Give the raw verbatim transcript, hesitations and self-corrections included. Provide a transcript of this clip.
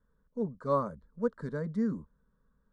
Oh God, what could I do?